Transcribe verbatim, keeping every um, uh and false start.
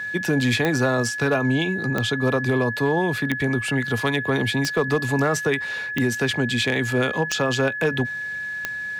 I ten dzisiaj za sterami naszego radiolotu. Filip Jęduk przy mikrofonie, kłaniam się nisko. Do dwunastej jesteśmy dzisiaj w obszarze edukacji.